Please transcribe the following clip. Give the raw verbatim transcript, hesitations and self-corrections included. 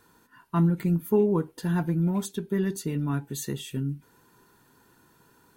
I'm looking forward to having more stability in my position.